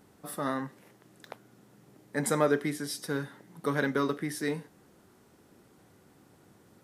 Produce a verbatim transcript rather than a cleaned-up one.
Um, and some other pieces to go ahead and build a P C.